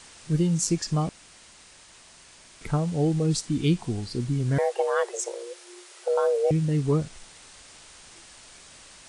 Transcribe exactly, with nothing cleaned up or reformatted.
within six months, become almost the equals of the American artisans among whom they work.